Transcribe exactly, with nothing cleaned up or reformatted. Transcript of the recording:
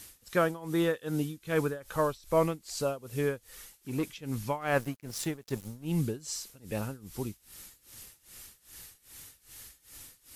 What's going on there in the U K with our correspondence, uh, with her election via the Conservative members, only about one hundred forty